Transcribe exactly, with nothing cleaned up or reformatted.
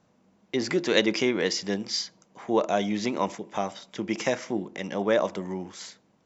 it's good to educate residents who are using on footpaths to be careful and aware of the rules